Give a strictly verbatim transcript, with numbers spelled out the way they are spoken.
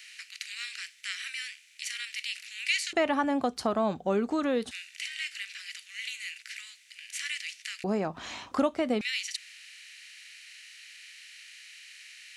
도망갔다 하면 이 사람들이 공개 수배를 하는 것처럼 얼굴을 좀 텔레그램 방에다 올리는 그런 사례도 있다고 해요. 그렇게 되면 이제